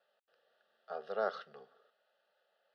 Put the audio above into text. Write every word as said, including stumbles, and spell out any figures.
αδράχνο